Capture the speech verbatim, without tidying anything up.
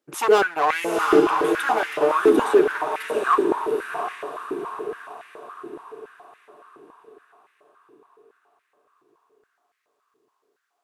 지난 여행을 추천을 좀 해주실 것 같아요.